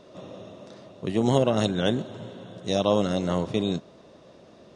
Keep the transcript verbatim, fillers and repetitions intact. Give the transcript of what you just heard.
وجمهور أهل العلم يرون أنه في